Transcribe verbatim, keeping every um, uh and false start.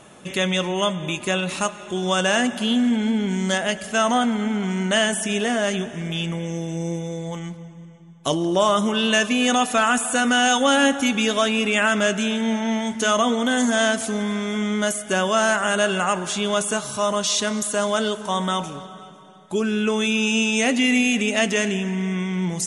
من ربك الحق ولكن أكثر الناس لا يؤمنون الله الذي رفع السماوات بغير عمد ترونها ثم استوى على العرش وسخر الشمس والقمر كل يجري لأجل مسمى